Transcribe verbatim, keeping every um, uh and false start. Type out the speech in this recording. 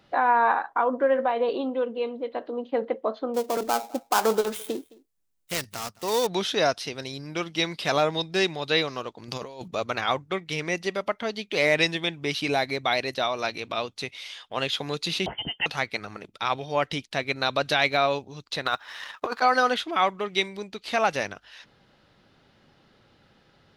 আহ আউটডোরের বাইরে indoor game যেটা তুমি খেলতে পছন্দ করো বা খুব পারদর্শী? হ্যাঁ, তা তো অবশ্যই আছে। মানে ইনডোর গেম খেলার মধ্যেই মজাই অন্যরকম। ধরো বা- মানে আউটডোর গেমের যে ব্যাপারটা হয় যে একটু অ্যারেঞ্জমেন্ট বেশি লাগে, বাইরে যাওয়া লাগে, বা হচ্ছে অনেক সময় হচ্ছে সেই থাকে না, মানে আবহাওয়া ঠিক থাকে না বা জায়গাও হচ্ছে না, ওই কারণে অনেক সময় আউটডোর গেম কিন্তু খেলা যায় না।